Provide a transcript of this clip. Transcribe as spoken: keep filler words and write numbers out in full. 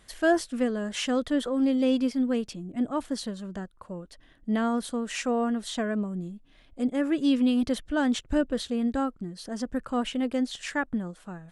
The first villa shelters only ladies-in-waiting and officers of that court, now so shorn of ceremony, and every evening it is plunged purposely in darkness as a precaution against shrapnel fire.